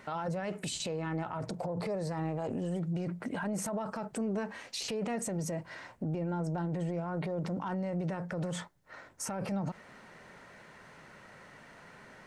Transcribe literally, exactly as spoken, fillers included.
Acayip bir şey yani, artık korkuyoruz yani. Bir, hani sabah kalktığında şey derse bize Birnaz, ben bir rüya gördüm. Anne bir dakika dur, sakin ol.